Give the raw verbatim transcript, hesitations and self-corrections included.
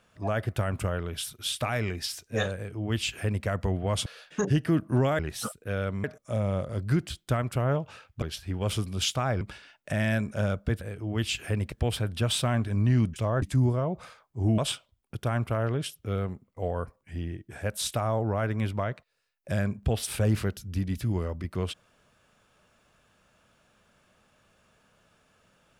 like a time trialist, stylist, yeah. uh, which Henny Kuiper was. He could write um, uh, a good time trial, but he wasn't the style. And uh, which Henny Kuiper had just signed a new star, Turo, who was a time trialist, um, or he had style riding his bike. And Post favored Di Di Turo because